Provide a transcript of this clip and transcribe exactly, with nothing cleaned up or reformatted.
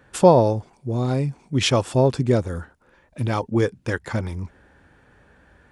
Fall, why, we shall fall together, and outwit their cunning.